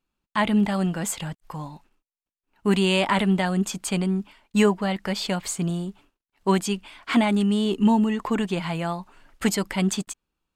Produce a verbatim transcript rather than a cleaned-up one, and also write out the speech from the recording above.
아름다운 것을 얻고 우리의 아름다운 지체는 요구할 것이 없으니 오직 하나님이 몸을 고르게 하여 부족한 지체